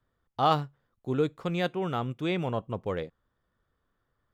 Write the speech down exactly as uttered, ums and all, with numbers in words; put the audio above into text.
আহ কুলক্ষণীয়াটোৰ নামটোৱেই মনত নপৰে